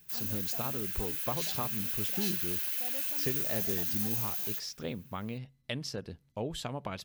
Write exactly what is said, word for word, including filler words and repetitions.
simpelthen startede på bagtrappen på studiet, til at de nu har ekstremt mange ansatte og samarbejds